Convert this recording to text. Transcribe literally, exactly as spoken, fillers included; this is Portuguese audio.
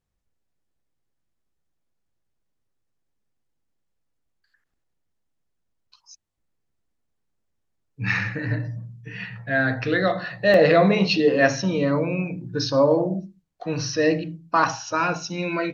É, que legal. É, realmente, é assim, é um, o pessoal consegue passar assim uma